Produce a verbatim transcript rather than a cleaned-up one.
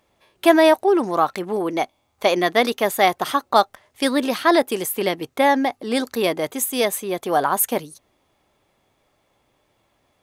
كما يقول مراقبون فإن ذلك سيتحقق في ظل حالة الاستلام التام للقيادات السياسية والعسكرية.